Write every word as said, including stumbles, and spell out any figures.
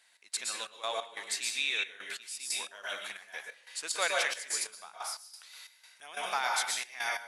it's going to look well with your T V or your P C wherever you connect it. So let's go ahead and check and see what's in the box. Now in the box, you're going to have